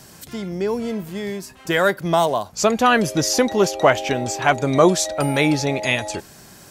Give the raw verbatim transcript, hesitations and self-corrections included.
fifty million views, Derek Muller. Sometimes the simplest questions have the most amazing answers.